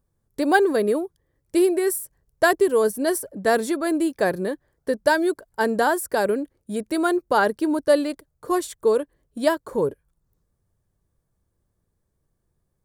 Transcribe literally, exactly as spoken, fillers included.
تِمن ؤنِو تِہنٛدِس تتہِ روزنس درجہٕ بندی کرنہٕ تہٕ تمیُک انداز کرُن یہِ تِمن پارکہِ متعلق خۄش کوٚر یا کھوٚر۔